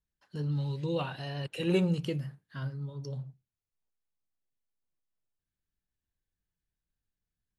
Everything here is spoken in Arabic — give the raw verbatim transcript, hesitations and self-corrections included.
الموضوع آه كلمني كده عن الموضوع.